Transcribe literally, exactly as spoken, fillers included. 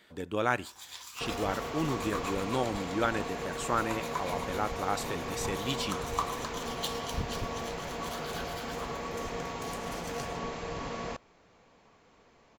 de dolari și doar unu virgulă nouă milioane de persoane au apelat la astfel de servicii.